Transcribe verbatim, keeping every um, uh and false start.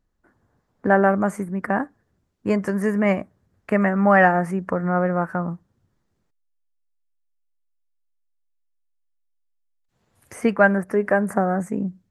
la alarma sísmica y entonces me, que me muera así por no haber bajado. Sí, cuando estoy cansada, sí.